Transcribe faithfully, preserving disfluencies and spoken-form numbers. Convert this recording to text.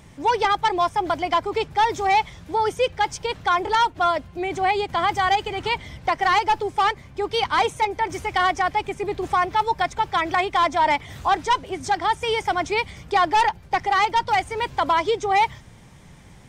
वो यहाँ पर मौसम बदलेगा, क्योंकि कल जो है वो इसी कच्छ के कांडला में जो है ये कहा जा रहा है कि देखिए टकराएगा तूफान, क्योंकि आइस सेंटर जिसे कहा जाता है किसी भी तूफान का वो कच्छ का कांडला ही कहा जा रहा है। और जब इस जगह से ये समझिए कि अगर टकराएगा तो ऐसे में तबाही जो है